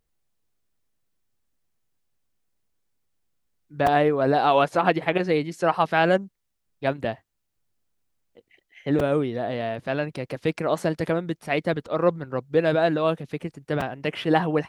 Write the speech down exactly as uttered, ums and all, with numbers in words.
بقى ايوه، لا هو الصراحه دي حاجه زي دي الصراحه فعلا جامده. حلوه قوي، لا يا فعلا ك... كفكره اصلا انت كمان بت- ساعتها بتقرب من ربنا بقى، اللي هو كفكره انت ما عندكش لهو